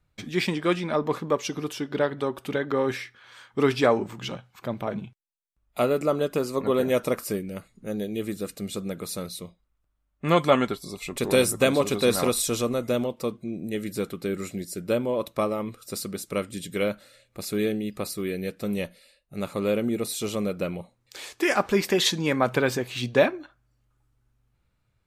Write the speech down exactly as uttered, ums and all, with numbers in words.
dziesięć godzin albo chyba przy krótszych grach do któregoś rozdziału w grze, w kampanii. Ale dla mnie to jest w ogóle okay. nieatrakcyjne. Ja nie, nie widzę w tym żadnego sensu. No dla mnie też to zawsze Czy to jest demo, czy to jest rozszerzone demo, to nie widzę tutaj różnicy. Demo odpalam, chcę sobie sprawdzić grę, pasuje mi, pasuje, nie, to nie. A na cholerę mi rozszerzone demo. Ty, a PlayStation nie ma teraz jakiś dem?